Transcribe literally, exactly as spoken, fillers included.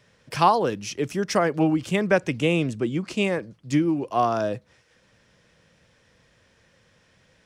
college, if you're trying, well, we can bet the games, but you can't do, uh,